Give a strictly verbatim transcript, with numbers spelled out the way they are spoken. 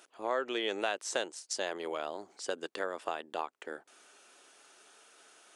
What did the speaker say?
Hardly in that sense, Samuel, said the terrified doctor.